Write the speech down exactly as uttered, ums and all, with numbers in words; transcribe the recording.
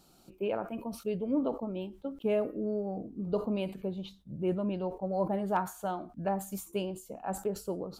ela tem construído um documento, que é o documento que a gente denominou como Organização da Assistência às Pessoas